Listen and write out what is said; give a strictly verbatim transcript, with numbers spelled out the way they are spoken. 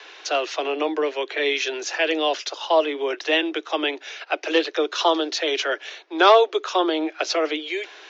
on a number of occasions, heading off to Hollywood, then becoming a political commentator, now becoming a sort of a youth